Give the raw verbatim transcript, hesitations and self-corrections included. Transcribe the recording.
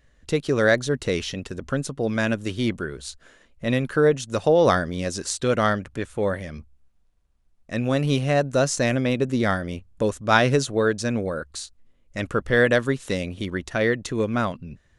particular exhortation to the principal men of the Hebrews, and encouraged the whole army as it stood armed before him. And when he had thus animated the army, both by his words and works, and prepared everything, he retired to a mountain,